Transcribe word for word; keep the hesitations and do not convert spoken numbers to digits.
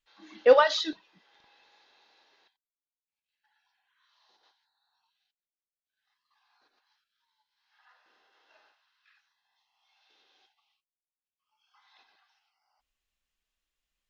Eu acho.